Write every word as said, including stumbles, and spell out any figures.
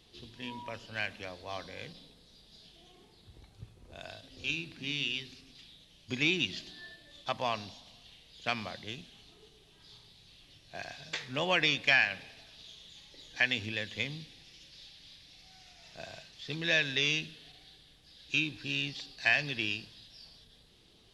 Supreme Personality of Godhead, uh, if he is pleased upon somebody, uh, nobody can annihilate him. Uh, similarly, if he is angry